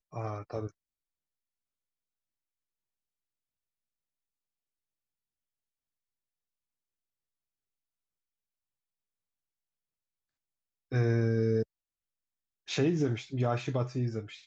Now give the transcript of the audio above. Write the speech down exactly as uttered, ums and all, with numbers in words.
Aa, tabii. Ee, Şey izlemiştim. Yaşı Batı'yı izlemiştim.